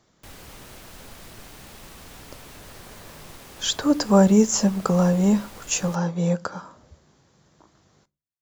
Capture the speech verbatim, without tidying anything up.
что творится в голове у человека